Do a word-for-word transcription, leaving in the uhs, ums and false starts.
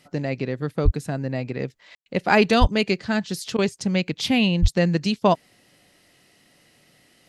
the negative or focus on the negative. If I don't make a conscious choice to make a change, then the default